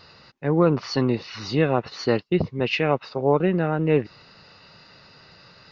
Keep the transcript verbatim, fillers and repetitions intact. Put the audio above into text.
Awal-nsen itezzi ɣef tsertit mačči ɣef tɣuri neɣ anadi.